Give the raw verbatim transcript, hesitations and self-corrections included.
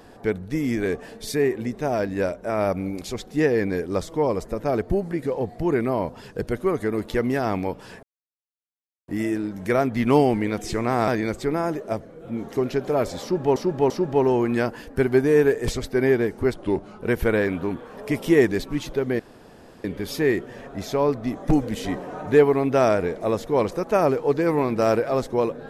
per dire se l'Italia um, sostiene la scuola statale pubblica oppure no. È per quello che noi chiamiamo i grandi nomi nazionali, nazionali a concentrarsi su, su, su Bologna per vedere e sostenere questo referendum che chiede esplicitamente se i soldi pubblici devono andare alla scuola statale o devono andare alla scuola